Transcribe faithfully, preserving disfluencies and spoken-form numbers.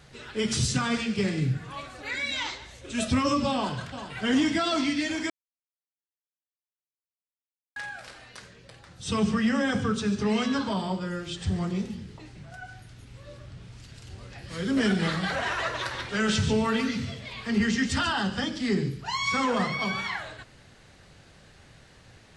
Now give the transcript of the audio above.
Exciting game. Just throw the ball. There you go. You did a good. So for your efforts in throwing the ball, there's twenty. Wait a minute now. There's forty. And here's your tie. Thank you. So, uh, oh.